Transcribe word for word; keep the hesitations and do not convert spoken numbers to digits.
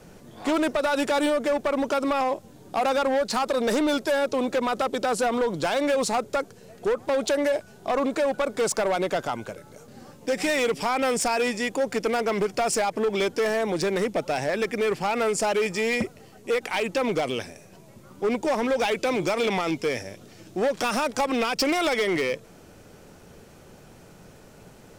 क्यों नहीं पदाधिकारियों के ऊपर मुकदमा हो, और अगर वो छात्र नहीं मिलते हैं तो उनके माता पिता से हम लोग जाएंगे, उस हद तक कोर्ट पहुंचेंगे और उनके ऊपर केस करवाने का काम करेंगे। देखिए, इरफान अंसारी जी को कितना गंभीरता से आप लोग लेते हैं मुझे नहीं पता है, लेकिन इरफान अंसारी जी एक आइटम गर्ल है, उनको हम लोग आइटम गर्ल मानते हैं। वो कहाँ कब नाचने लगेंगे